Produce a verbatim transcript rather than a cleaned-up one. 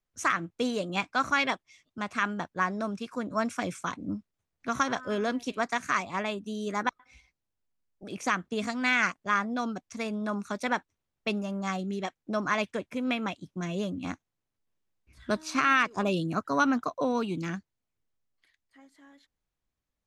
สามปีอย่างเงี้ยก็ค่อยแบบมาทำแบบร้านนมที่คุณอ้วนใฝ่ฝันก็ค่อยแบบเออเริ่มคิดว่าจะขายอะไรดีแล้วแบบอีกสามปีข้างหน้าร้านนมแบบเทรนด์นมเขาจะแบบเป็นยังไงมีแบบนมอะไรเกิดขึ้นใหม่ๆอีกไหมอย่างเงี้ยรสชาติอะไรอย่างเงี้ยก็ว่ามันก็โออยู่นะใช่ใช่